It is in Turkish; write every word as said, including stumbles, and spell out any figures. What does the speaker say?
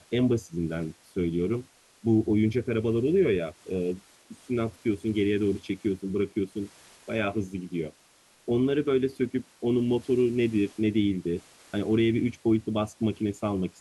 En basitinden söylüyorum. Bu oyuncak arabalar oluyor ya, e, üstünden tutuyorsun, geriye doğru çekiyorsun, bırakıyorsun. Bayağı hızlı gidiyor. Onları böyle söküp onun motoru nedir, ne değildir. Hani oraya bir üç boyutlu baskı makinesi almak